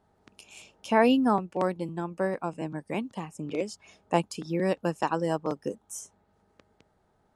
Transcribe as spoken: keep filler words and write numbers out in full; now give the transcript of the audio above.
Carrying on board a number of immigrant passengers back to Europe with valuable goods.